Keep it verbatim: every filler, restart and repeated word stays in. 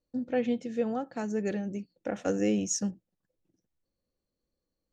Pra gente ver uma casa grande pra fazer isso.